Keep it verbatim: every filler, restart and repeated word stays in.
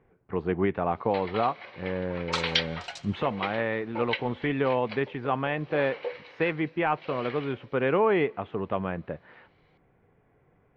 proseguita la cosa. Eh, insomma, eh, lo, lo consiglio decisamente. Se vi piacciono le cose di supereroi, assolutamente.